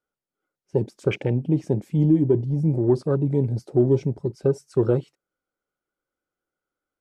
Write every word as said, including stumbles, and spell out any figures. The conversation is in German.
Selbstverständlich sind viele über diesen großartigen historischen Prozess zu Recht